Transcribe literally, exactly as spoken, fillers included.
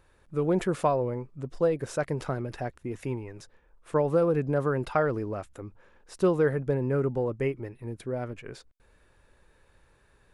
The winter following, the plague a second time attacked the Athenians, for although it had never entirely left them, still there had been a notable abatement in its ravages.